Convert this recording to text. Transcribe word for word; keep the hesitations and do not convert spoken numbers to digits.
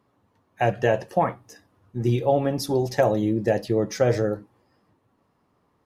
At that point, the omens will tell you that your treasure